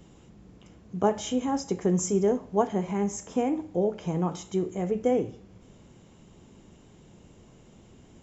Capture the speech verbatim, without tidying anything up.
But she has to consider what her hands can or cannot do every day.